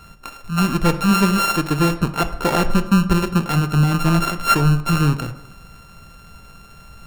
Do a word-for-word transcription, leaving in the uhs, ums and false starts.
Die über diese Liste gewählten Abgeordneten bilden eine gemeinsame Fraktion Die Linke.